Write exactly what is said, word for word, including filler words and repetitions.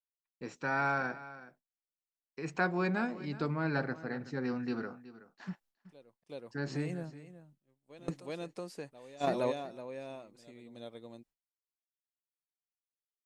Está, está buena y toma la referencia de un libro. Claro, claro. Sí, sí. Mira, mira. Bueno, bueno, entonces, la voy a, sí, la voy a, la voy a, si me la recomiendo.